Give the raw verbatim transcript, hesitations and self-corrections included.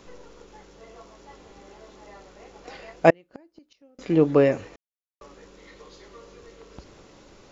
А река течет Любэ.